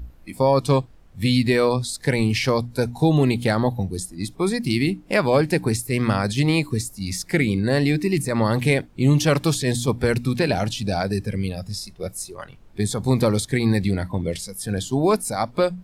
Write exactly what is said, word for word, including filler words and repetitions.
di foto, video, screenshot, comunichiamo con questi dispositivi e a volte queste immagini, questi screen li utilizziamo anche in un certo senso per tutelarci da determinate situazioni. Penso appunto allo screen di una conversazione su WhatsApp